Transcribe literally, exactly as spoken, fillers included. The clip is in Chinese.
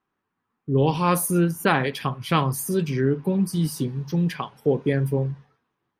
罗哈斯在场上司职攻击型中场或边锋。